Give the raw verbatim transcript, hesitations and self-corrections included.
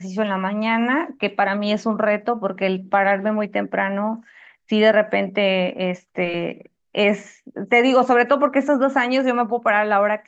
ejercicio en la mañana, que para mí es un reto porque el pararme muy temprano, sí de repente, este, es, te digo, sobre todo porque estos dos años yo me puedo parar a la hora que